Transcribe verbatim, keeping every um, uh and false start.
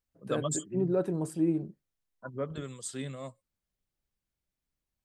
انت ده مصري. هتديني دلوقتي المصريين. انا ببدأ بالمصريين اه.